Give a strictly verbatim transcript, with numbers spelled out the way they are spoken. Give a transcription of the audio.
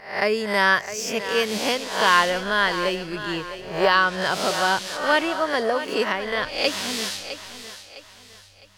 ꯑꯩꯅ second hand car ꯑꯃ ꯂꯩꯕꯒꯤ ꯌꯥꯝꯅ ꯑꯐꯕ ꯋꯥꯔꯦꯞ ꯑꯃ ꯂꯧꯈꯤ ꯍꯥꯏꯅ ꯑꯩ ꯈꯜꯂꯤ꯫